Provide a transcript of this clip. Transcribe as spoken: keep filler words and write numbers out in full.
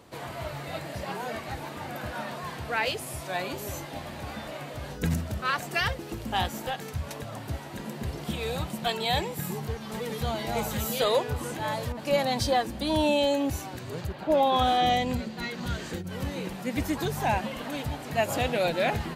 Rice. Rice. Pasta. Pasta. Cubes, onions. This is soap. Okay, and then she has beans, corn. That's her daughter.